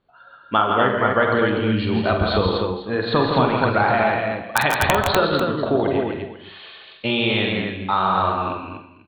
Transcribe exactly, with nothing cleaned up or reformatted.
my my regular usual episodes. And it's so funny because I had I had parts of it recorded, and um